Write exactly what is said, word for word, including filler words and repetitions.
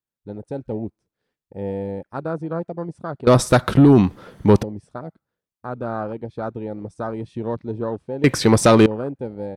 לנצל טעות. עד אז היא לא הייתה במשחק, היא לא עשתה כלום באותו משחק, עד הרגע שאדריאן מסר ישירות לז'ואו פליקס, שמסר ליורנטה,